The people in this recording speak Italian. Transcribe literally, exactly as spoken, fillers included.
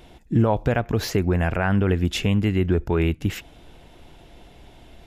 L'opera prosegue narrando le vicende dei due poeti